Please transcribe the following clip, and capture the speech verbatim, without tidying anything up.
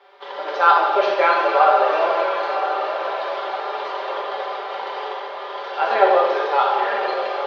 from the top and push it down to the bottom of the hill. I think I'll go up to the top here.